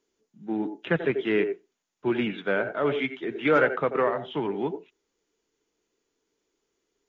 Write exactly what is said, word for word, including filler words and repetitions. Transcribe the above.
بو کەسێکی پۆلیس بە ئەوژی دیارە کابرا عنسور بوو